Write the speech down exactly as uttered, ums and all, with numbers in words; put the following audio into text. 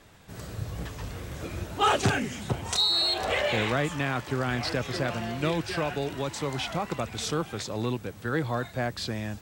Okay, right now, Kirayan Stepp is having no trouble whatsoever. She talked about the surface a little bit. Very hard packed sand.